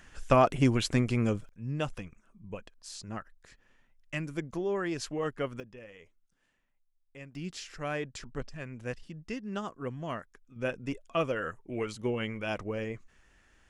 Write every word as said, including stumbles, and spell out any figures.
thought he was thinking of nothing but Snark, and the glorious work of the day, and each tried to pretend that he did not remark that the other was going that way.